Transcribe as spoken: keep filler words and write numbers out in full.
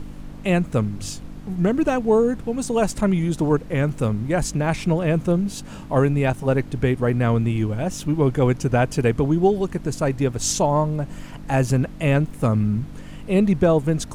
Anthems. Remember that word? When was the last time you used the word anthem? Yes, national anthems are in the athletic debate right now in the U S. We won't go into that today, but we will look at this idea of a song as an anthem. Andy Bell, Vince